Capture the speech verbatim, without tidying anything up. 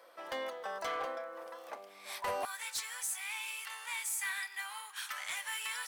The more that you say, the less I know. Whatever you